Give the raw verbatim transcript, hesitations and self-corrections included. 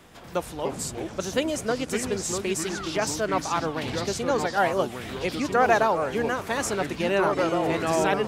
the floats, but the thing is, Nuggets has been spacing just enough out of range, because he knows, like, all right, look, if you throw that out, you're not fast enough to get in on it, and decided